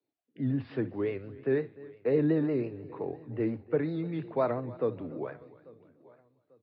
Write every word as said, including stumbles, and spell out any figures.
Il seguente è l'elenco dei primi quarantadue.